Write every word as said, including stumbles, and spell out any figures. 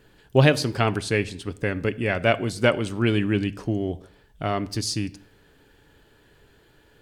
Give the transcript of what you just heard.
we'll have some conversations with them. But yeah, that was that was really, really cool um, to see.